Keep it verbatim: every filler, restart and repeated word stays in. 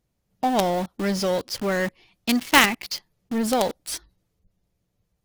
All results were, in fact, results.